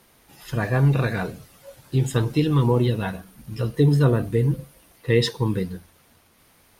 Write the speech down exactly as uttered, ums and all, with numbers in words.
Fragant regal, infantil memòria d'ara, del temps de l'Advent, que és quan vénen.